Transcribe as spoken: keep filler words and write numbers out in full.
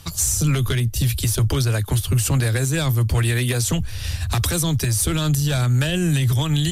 Le collectif qui s'oppose à la construction des réserves pour l'irrigation a présenté ce lundi à Melle les grandes lignes